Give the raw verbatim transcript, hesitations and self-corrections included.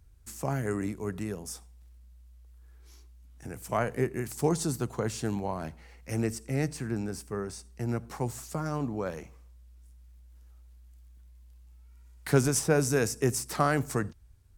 fiery ordeals. And it, fire, it, it forces the question why. And it's answered in this verse in a profound way. Because it says this, it's time for